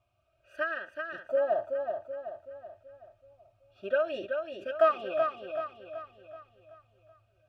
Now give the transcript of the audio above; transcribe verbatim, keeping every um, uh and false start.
さあ行こう広い世界へ。